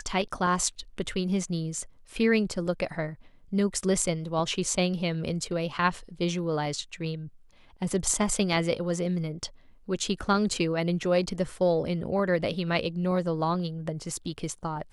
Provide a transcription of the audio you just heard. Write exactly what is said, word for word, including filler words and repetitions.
tight clasped between his knees, fearing to look at her. Nooks listened while she sang him into a half-visualized dream, as obsessing as it was imminent, which he clung to and enjoyed to the full in order that he might ignore the longing than to speak his thought.